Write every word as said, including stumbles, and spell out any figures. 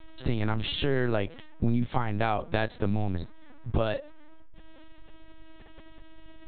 thing, and I'm sure like when you find out, that's the moment. But